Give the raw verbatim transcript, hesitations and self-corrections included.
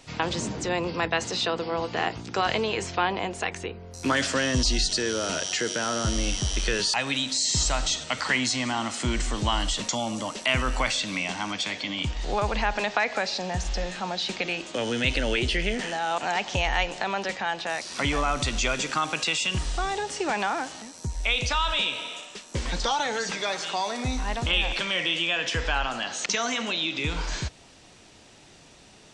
I'm just doing my best to show the world that gluttony is fun and sexy. My friends used to uh, trip out on me because I would eat such a crazy amount of food for lunch. I told them, don't ever question me on how much I can eat. What would happen if I questioned as to how much you could eat? Are we making a wager here? No, I can't. I, I'm under contract. Are you allowed to judge a competition? Well, I don't see why not. Hey, Tommy! I thought I heard you guys calling me. I don't know. Hey, come here, dude. You got to trip out on this. Tell him what you do.